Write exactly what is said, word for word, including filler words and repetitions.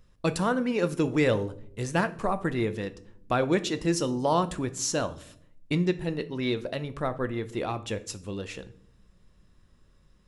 Autonomy of the will is that property of it by which it is a law to itself, independently of any property of the objects of volition.